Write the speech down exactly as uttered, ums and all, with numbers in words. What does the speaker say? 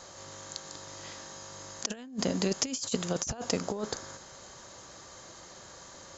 тренды две тысячи двадцатый год